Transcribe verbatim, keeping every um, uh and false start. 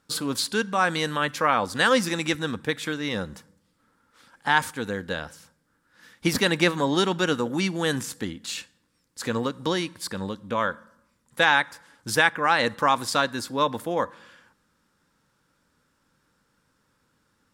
who have stood by me in my trials. Now he's going to give them a picture of the end after their death. He's going to give them a little bit of the we win speech. It's going to look bleak. It's going to look dark. In fact, Zechariah had prophesied this well before.